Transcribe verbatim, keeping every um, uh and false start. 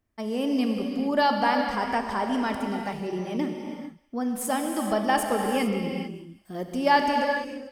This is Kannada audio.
ಏನ್ ನಿಮ್ಗ್ ಪೂರಾ ಬ್ಯಾಂಕ್ ಖಾತಾ ಖಾಲಿ ಮಾಡ್ತೀನಂತ ಹೇಳಿನೇನ? ಒಂದ್ ಸಣ್ದು ಬದ್ಲಾಸ್ಕೊಡ್ರಿ ಅಂದಿನಿ. ಅತಿ ಆತಿದು.